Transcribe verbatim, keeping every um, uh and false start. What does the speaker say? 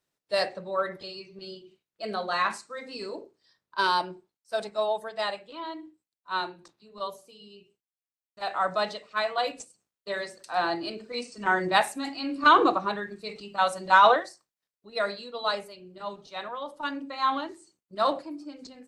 that the board gave me in the last review. Um, so to go over that again, um, you will see that our budget highlights, there's an increase in our investment income of one hundred fifty thousand dollars. We are utilizing no general fund balance, no contingency